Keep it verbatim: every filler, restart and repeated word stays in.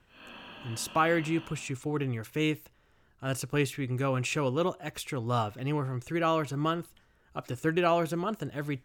inspired you, pushed you forward in your faith, uh, that's a place where you can go and show a little extra love, anywhere from three dollars a month up to thirty dollars a month, and every